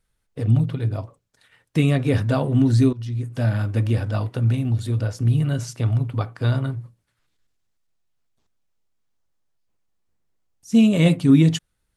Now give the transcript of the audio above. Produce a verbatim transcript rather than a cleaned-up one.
É muito legal. Tem a Gerdau, o Museu de- da, da Gerdau também, Museu das Minas, que é muito bacana. Sim, é que eu ia te